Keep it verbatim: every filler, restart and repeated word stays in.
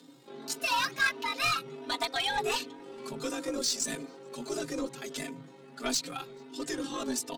来てよかったね。また来ようね。ここだけの自然、ここだけの体験。詳しくはホテルハーベスト